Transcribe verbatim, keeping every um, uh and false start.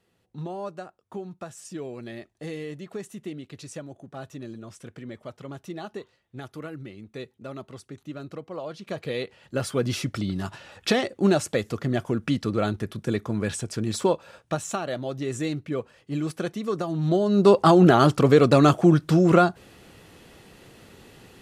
Moda, compassione, e di questi temi che ci siamo occupati nelle nostre prime quattro mattinate, naturalmente da una prospettiva antropologica che è la sua disciplina. C'è un aspetto che mi ha colpito durante tutte le conversazioni, il suo passare a mo' di esempio illustrativo da un mondo a un altro, ovvero da una cultura